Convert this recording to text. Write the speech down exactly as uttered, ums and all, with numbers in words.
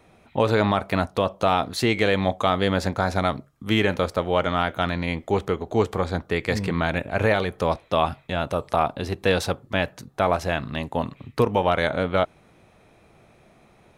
Osakemarkkinat tuottaa Siegelin mukaan viimeisen kaksisataaviisitoista vuoden aikana niin kuusi pilkku kuusi prosenttia keskimäärin mm. reaalituottoa. Ja, tota, ja sitten jos sä menet tällaiseen niin kuin turbovaria